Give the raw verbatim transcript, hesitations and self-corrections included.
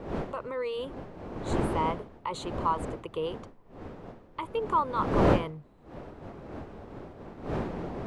"But Marie," she said as she paused at the gate, "I think I'll not go in."